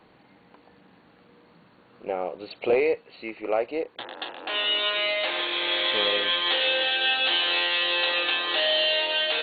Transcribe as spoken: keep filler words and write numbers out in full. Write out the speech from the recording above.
Now just play it, see if you like it.